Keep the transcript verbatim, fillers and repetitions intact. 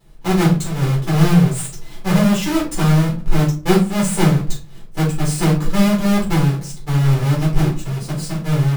I went to work in earnest, and in a short time paid every cent that was so kindly advanced by my worthy patrons of Saint Mary